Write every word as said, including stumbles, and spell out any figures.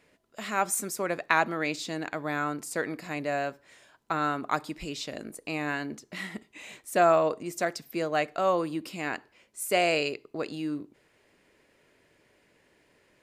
have some sort of admiration around certain kind of um, occupations. And so you start to feel like, oh, you can't say what you